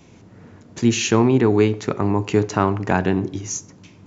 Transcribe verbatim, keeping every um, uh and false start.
Please show me the way to Ang Mo Kio Town Garden East